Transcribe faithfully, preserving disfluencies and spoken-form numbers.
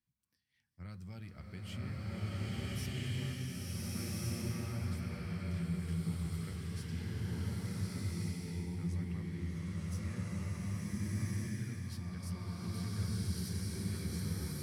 Hrad varí a pečie, hrad spieva, na základnej informácie, ktoré by som ťa slovo